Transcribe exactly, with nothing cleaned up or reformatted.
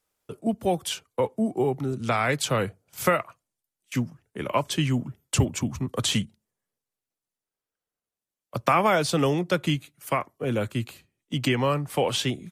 ubrugt og uåbnet legetøj før jul, eller op til jul to tusind og ti. Og der var altså nogen, der gik frem, eller gik i gemmeren for at se,